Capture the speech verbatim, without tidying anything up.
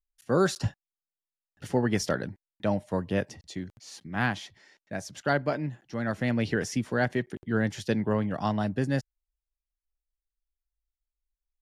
First, before we get started, don't forget to smash that subscribe button. Join our family here at C four F if you're interested in growing your online business.